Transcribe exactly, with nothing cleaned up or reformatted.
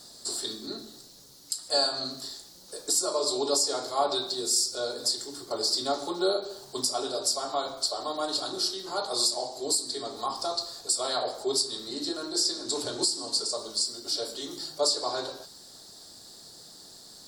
zu finden. Ähm, es ist aber so, dass ja gerade das äh, Institut für Palästinakunde uns alle da zweimal, zweimal meine ich, angeschrieben hat, also es auch groß zum Thema gemacht hat. Es war ja auch kurz in den Medien ein bisschen, insofern mussten wir uns deshalb ein bisschen mit beschäftigen. Was ich aber halt